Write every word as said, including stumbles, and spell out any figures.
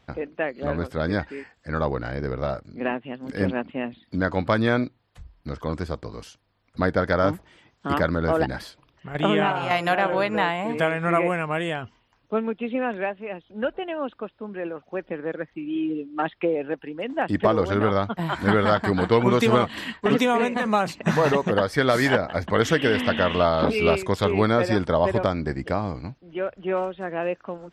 Está claro, no me extraña. Sí, sí. Enhorabuena, ¿eh? De verdad. Gracias, muchas eh, gracias. Me acompañan, nos conoces a todos, Maite Alcaraz ¿Ah? y Carmelo ah, Encinas. María, María, enhorabuena, ¿eh? ¿Qué tal? Enhorabuena, María. Pues muchísimas gracias. No tenemos costumbre los jueces de recibir más que reprimendas. Y palos, bueno. es verdad. Es verdad que como todo el mundo... Última, se... bueno, últimamente más. Bueno, pero así es la vida. Por eso hay que destacar las, sí, las cosas sí, buenas pero, y el trabajo tan dedicado, ¿no? Yo, yo os agradezco